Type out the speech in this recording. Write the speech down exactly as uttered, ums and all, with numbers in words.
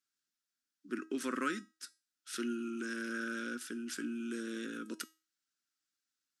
بالاوفر رايد في ال في ال في البطاريه